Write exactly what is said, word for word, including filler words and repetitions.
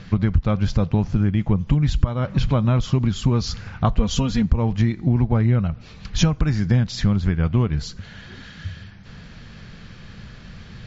O deputado estadual Frederico Antunes para explanar sobre suas atuações em prol de Uruguaiana. Senhor presidente, senhores vereadores,